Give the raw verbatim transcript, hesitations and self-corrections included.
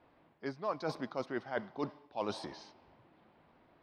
is not just because we've had good policies.